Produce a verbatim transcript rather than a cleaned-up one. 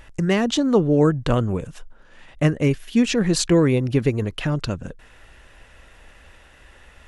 Imagine the war done with, and a future historian giving an account of it.